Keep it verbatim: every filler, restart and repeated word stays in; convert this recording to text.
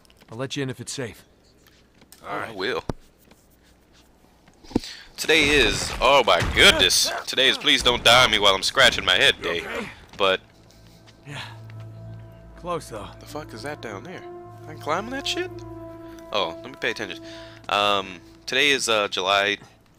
I'll let you in if it's safe. All right. I will. Today is, oh my goodness, today is Please Don't Die on Me While I'm Scratching My Head day. Okay? But yeah, close though. The fuck is that down there? I can climb that shit? Oh, let me pay attention. Um, today is uh, July